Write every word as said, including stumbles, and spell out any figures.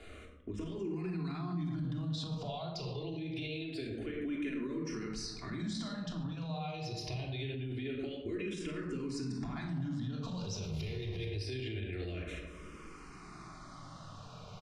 With all the running around you've been doing so far to Little League games and quick weekend road trips, are you starting to realize it's time to get a new vehicle? Where do you start though, since buying a new vehicle is a very big decision in your life?